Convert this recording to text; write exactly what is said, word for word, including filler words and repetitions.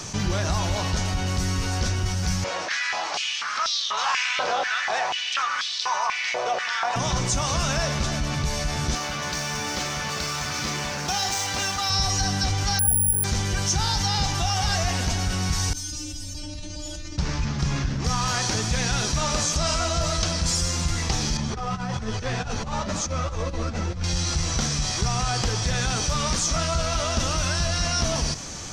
Ride the devil's road.